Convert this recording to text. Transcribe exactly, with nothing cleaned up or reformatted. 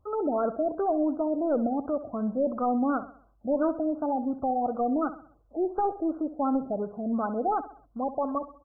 भरपर्दो औजारले माटो खनजेट गर्न र रोपाइँका लागि तयार गर्न कुशल कृषि श्रमिकहरू छन् भनेर म त